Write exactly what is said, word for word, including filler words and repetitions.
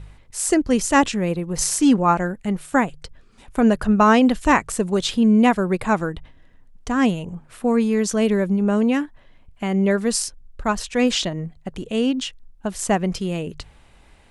simply saturated with seawater and fright, from the combined effects of which he never recovered, dying four years later of pneumonia and nervous prostration at the age of seventy-eight.